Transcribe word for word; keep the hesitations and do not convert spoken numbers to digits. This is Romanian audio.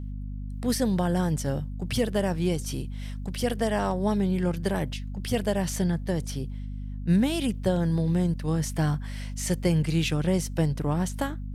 pus în balanță cu pierderea vieții, cu pierderea oamenilor dragi, cu pierderea sănătății, merită în momentul ăsta să te îngrijorezi pentru asta?